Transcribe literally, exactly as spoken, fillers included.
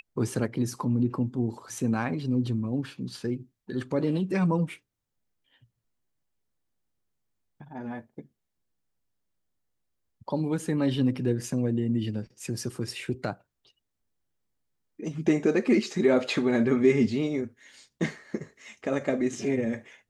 Ou será que eles se comunicam por sinais, não de mãos? Não sei. Eles podem nem ter mãos. Caraca. Como você imagina que deve ser um alienígena se você fosse chutar? Tem todo aquele estereótipo, né, do verdinho, aquela cabecinha